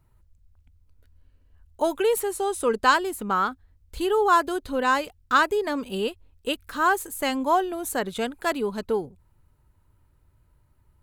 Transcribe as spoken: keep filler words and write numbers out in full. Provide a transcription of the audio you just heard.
ઓગણીસસો સુડતાલીસમાં થિરુવાદુથુરાઈ આદીનમ્એ એક ખાસ સેંગોલનું સર્જન કર્યું હતું.